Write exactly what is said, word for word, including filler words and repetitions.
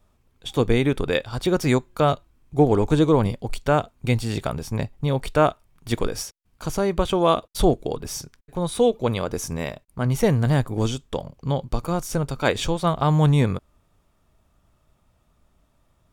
首都ベイルートではちがつよっかごごろくじ頃に起きた、現地時間ですね、に起きた事故です。火災場所は倉庫です。この倉庫にはですね、まあ、にせんななひゃくごじゅっトンの爆発性の高い硝酸アンモニウム